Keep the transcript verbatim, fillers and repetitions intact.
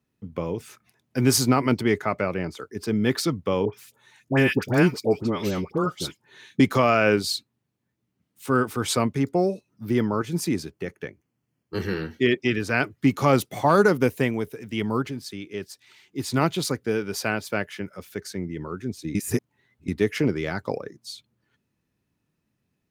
Both, and this is not meant to be a cop-out answer. It's a mix of both, and it It depends depends on ultimately on the the person, person. because for for some people, the emergency is addicting. Mhm. It it is at because part of the thing with the emergency, it's it's not just like the the satisfaction of fixing the emergency, it's the addiction of the accolades.